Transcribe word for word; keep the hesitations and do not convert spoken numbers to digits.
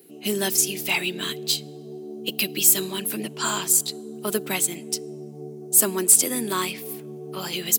who loves you very much. It could be someone from the past or the present, someone still in life or who has